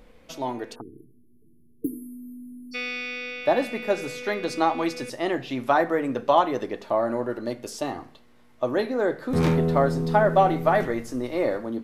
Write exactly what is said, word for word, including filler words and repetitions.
longer time. That is because the string does not waste its energy vibrating the body of the guitar in order to make the sound. A regular acoustic guitar's entire body vibrates in the air when you